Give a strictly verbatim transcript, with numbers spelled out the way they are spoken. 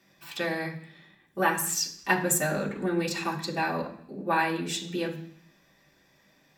After last episode, when we talked about why you should be a